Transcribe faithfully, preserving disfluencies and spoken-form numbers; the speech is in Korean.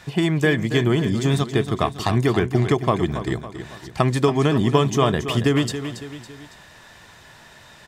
해임될 위기에 놓인 이준석 대표가 반격을 본격화하고 있는데요. 당지도부는 이번 주 안에 비대위